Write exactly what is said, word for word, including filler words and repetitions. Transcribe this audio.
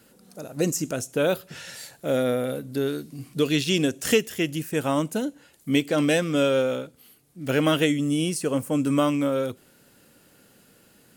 Voilà, vingt-six pasteurs euh, de, d'origine très très différente, mais quand même euh, vraiment réunis sur un fondement euh,